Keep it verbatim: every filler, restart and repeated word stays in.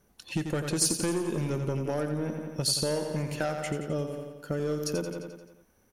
He participated in the bombardment, assault and capture of Koyotep.